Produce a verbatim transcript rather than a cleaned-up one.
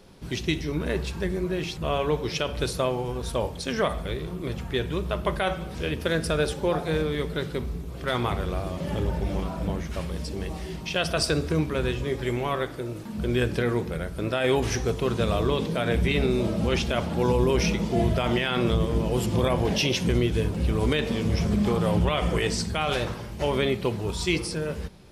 Câștigi un meci, te gândești la locul șapte sau, sau opt. Se joacă, e un meci pierdut, dar păcat diferența de scor, că eu cred că prea mare la felul cum m-au jucat băieții mei. Și asta se întâmplă, deci nu e prima oară când, când e întreruperea. Când ai opt jucători de la lot care vin, ăștia pololoși cu Damian, au zburat vreo cincisprezece mii de kilometri, nu știu câte ori au vrut, cu escale, au venit obosiți.